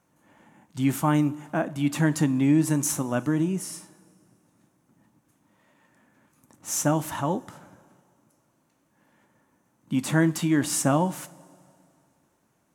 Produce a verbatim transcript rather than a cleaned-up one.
Do you find, uh, do you turn to news and celebrities? Self-help? Do you turn to yourself?